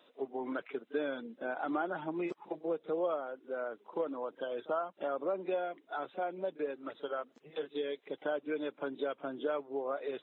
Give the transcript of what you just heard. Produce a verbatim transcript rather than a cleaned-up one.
وبالمكردان أمانة هم يخبوا تواد كون وتعيسا رنجا عشان نبي مثلا يرجع كتاجون بنجاب بنجاب وغائس